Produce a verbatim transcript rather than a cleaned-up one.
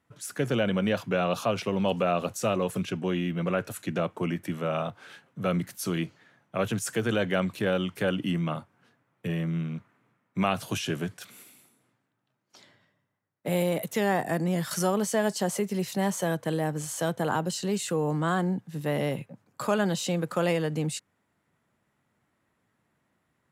מסתכלת עליה, אני מניח, בהערכה, שלא לומר בהערצה, לאופן שבו היא ממלאה את תפקידה הפוליטי וה, והמקצועי. אבל שמסתכלת עליה גם כעל, כעל אימא. מה את חושבת? תראה, אני אחזור לסרט שעשיתי לפני הסרט עליה, וזה סרט על אבא שלי, שהוא אומן, וכל הנשים וכל הילדים שלי.